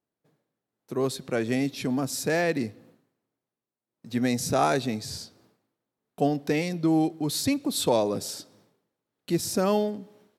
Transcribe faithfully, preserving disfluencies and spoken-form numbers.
trouxe para a gente uma série de mensagens contendo os cinco solas, que são